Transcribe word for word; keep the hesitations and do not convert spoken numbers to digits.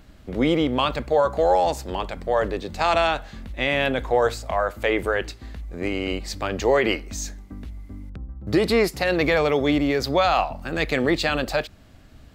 weedy Montipora corals, Montipora digitata, and of course our favorite, the Spongioides. Digis tend to get a little weedy as well, and they can reach out and touch